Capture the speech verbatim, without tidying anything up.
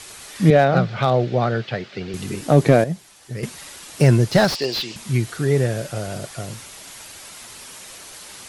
yeah. of how watertight they need to be. Okay. Right. And the test is you, you create a, a, a